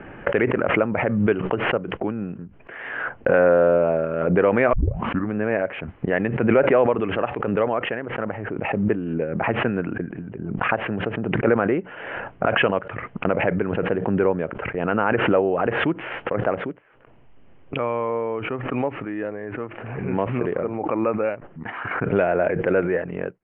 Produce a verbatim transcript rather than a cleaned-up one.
اكترية الافلام بحب القصه بتكون آه دراميه اكتر من ان هي اكشن. يعني انت دلوقتي اه برضو اللي شرحته كان دراما واكشن يعني، بس انا بحس بحب بحس ان حاسس المسلسل انت بتتكلم عليه اكشن اكتر. انا بحب المسلسل يكون درامي اكتر. يعني انا عارف لو عارف سوتس، اتفرجت على سوتس؟ اه شفت المصري يعني، شفت المصري المقلده يعني. لا لا انت لازم يعني